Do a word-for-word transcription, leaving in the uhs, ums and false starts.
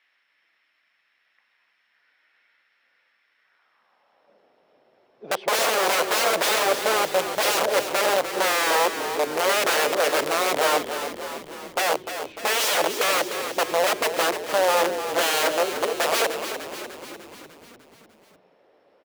This morning we're going to be able to tell if the narrative or the novel of Spain is significant for the, the, the host.